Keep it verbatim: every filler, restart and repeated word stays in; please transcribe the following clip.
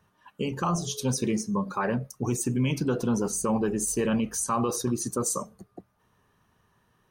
Em caso de transferência bancária, o recebimento da transação deve ser anexado à solicitação.